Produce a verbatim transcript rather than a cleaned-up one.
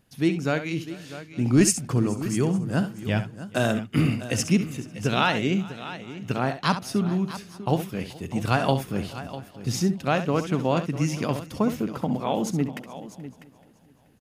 Deswegen sage ich Linguistenkolloquium. Ja? Ja. Ähm, es gibt drei, drei absolut Aufrechte, die drei Aufrechten. Das sind drei deutsche Worte, die sich auf Teufel komm raus mit